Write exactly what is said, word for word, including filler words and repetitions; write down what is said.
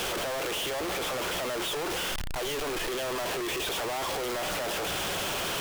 octava región, que son las que están al sur. Allí es donde se vinieron más edificios abajo y más casas.